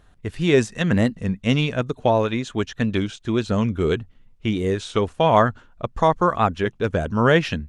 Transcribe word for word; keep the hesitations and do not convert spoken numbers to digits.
If he is eminent in any of the qualities which conduce to his own good, he is, so far, a proper object of admiration.